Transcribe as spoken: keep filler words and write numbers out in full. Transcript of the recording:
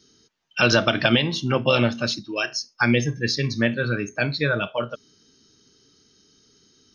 Els aparcaments no poden estar situats a més de tres-cents metres de distància de la porta principal.